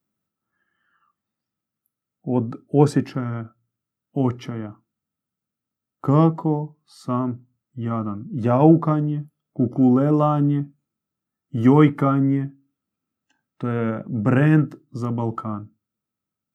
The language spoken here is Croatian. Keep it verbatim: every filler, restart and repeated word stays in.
od osjećaja očaja. Kako sam jadan. Jaukanje, kukulelanje, jojkanje. To je brand za Balkan.